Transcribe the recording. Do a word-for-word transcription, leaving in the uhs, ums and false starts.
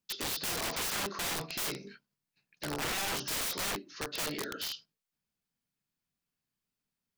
instead of a high-crowned king, and roused justly for ten years.